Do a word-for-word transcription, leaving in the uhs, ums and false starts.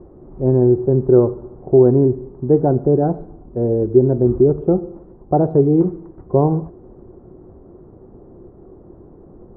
en el Centro Juvenil de Canteras, eh, viernes veintiocho, para seguir con